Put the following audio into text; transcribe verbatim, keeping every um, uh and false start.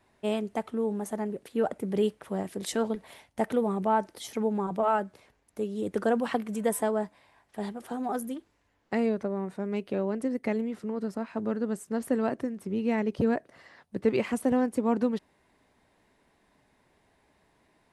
تاكلوا مثلا في وقت بريك في في الشغل، تاكلوا مع بعض، تشربوا مع بعض، تجي تجربوا حاجة جديدة سوا. فاهمة فاهمة قصدي؟ ايوه طبعا فهماكي. هو انت بتتكلمي في نقطه صح برضو، بس في نفس الوقت انت بيجي عليكي وقت بتبقي حاسه لو انت برضو